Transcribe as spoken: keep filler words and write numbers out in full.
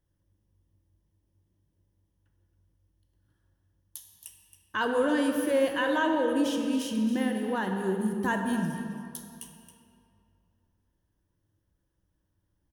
Àwòrán ife aláwọ̀ oríṣiríṣi mẹ́rin wà ní orí tábìlì.